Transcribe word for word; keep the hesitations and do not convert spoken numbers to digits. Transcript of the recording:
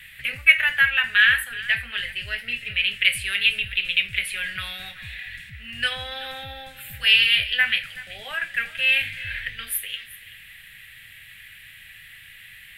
Tengo que tratarla más, ahorita como les digo es mi primera impresión y en mi primera impresión no, no fue la mejor, creo que, no sé.